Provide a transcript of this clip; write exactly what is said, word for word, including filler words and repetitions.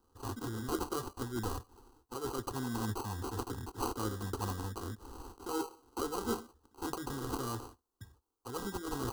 So I wasn't thinking to myself, I wasn't thinking to